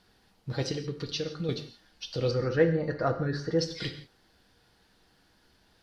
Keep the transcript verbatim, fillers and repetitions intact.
Мы хотели бы подчеркнуть, что разоружение — это одно из средств, при